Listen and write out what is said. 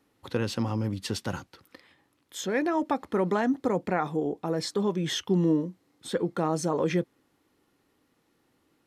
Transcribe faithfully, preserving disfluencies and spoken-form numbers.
o které se máme více starat. Co je naopak problém pro Prahu, ale z toho výzkumu se ukázalo, že